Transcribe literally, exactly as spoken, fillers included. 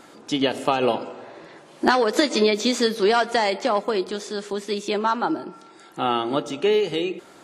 節日快樂。那我這幾年其實主要在教會就是服侍一些媽媽們。啊，我自己喺